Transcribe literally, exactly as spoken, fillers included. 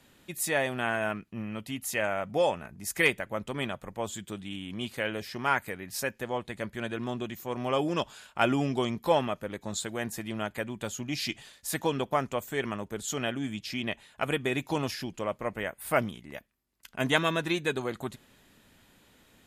È una notizia buona, discreta quantomeno a proposito di Michael Schumacher, il sette volte campione del mondo di Formula uno, a lungo in coma per le conseguenze di una caduta sugli sci. Secondo quanto affermano persone a lui vicine, avrebbe riconosciuto la propria famiglia. Andiamo a Madrid, dove il quotidiano